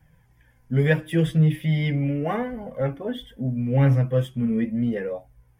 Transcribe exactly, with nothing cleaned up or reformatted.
L'ouverture signifie moins un poste ou moins un poste mono et demi alors?